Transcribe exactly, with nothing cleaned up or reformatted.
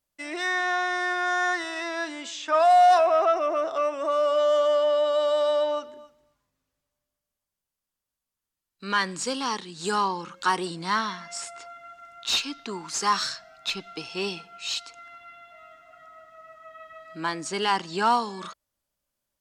منزل ار یار قرین است، چه دوزخ چه بهشت. منزل ار یار